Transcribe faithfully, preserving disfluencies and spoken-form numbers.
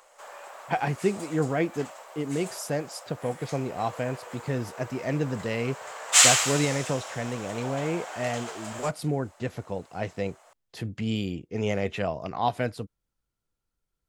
I think that you're right that it makes sense to focus on the offense because at the end of the day, that's where the N H L is trending anyway. And what's more difficult, I think, to be in the N H L, an offensive